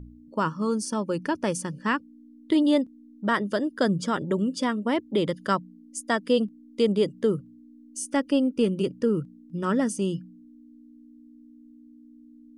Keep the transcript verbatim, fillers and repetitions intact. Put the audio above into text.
quả hơn so với các tài sản khác. Tuy nhiên, bạn vẫn cần chọn đúng trang web để đặt cọc. Staking tiền điện tử. Staking tiền điện tử, nó là gì?